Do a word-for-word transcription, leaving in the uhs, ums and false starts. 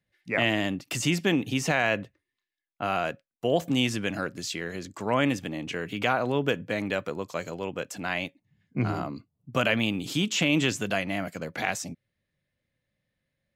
Yeah. And because he's been, he's had uh, both knees have been hurt this year. His groin has been injured. He got a little bit banged up. It looked like a little bit tonight. Mm-hmm. Um, but I mean, he changes the dynamic of their passing.